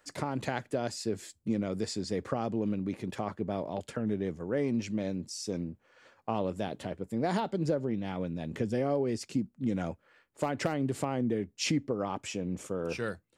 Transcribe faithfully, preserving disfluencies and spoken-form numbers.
contact us if, you know, this is a problem, and we can talk about alternative arrangements and all of that type of thing. That happens every now and then because they always keep, you know, find, trying to find a cheaper option for sure.